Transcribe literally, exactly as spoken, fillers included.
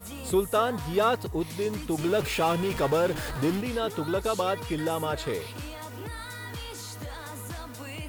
સુલતાન ગિયાથ ઉદ્દીન તુગલક શાહની કબર દિલ્હીના તુગલકાબાદ કિલ્લામાં છે.